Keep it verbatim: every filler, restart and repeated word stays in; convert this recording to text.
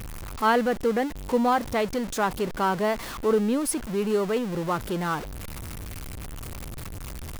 ஆல்பத்துடன் Kumar title டிராக்கிற்காக ஒரு music வீடியோவை உருவாக்கினார்.